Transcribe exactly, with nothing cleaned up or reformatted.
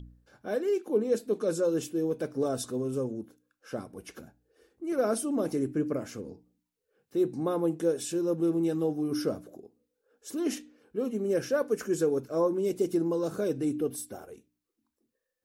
Алейку лестно казалось, что его так ласково зовут Шапочка. Не раз у матери припрашивал. Ты б, мамонька, шила бы мне новую шапку. Слышь, люди меня Шапочкой зовут, а у меня тятин Малахай, да и тот старый.